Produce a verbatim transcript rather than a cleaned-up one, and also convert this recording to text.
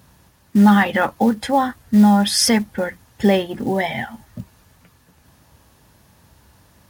Neither Ottawa nor Sheppard played well.